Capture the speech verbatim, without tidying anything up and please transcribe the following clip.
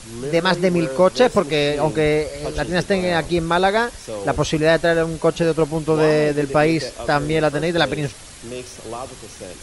de más de mil coches, porque aunque la tienda esté aquí en Málaga, la posibilidad de traer un coche de otro punto de, del país también la tenéis, de la península.